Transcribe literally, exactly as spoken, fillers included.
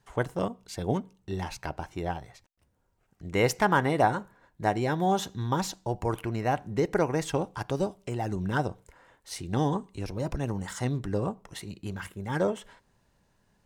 esfuerzo según las capacidades. De esta manera, daríamos más oportunidad de progreso a todo el alumnado. Si no, y os voy a poner un ejemplo, pues imaginaros